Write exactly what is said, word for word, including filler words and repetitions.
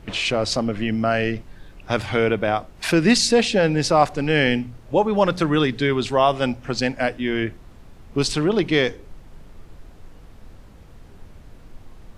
which uh, some of you may have heard about. For this session this afternoon, what we wanted to really do was, rather than present at you, was to really get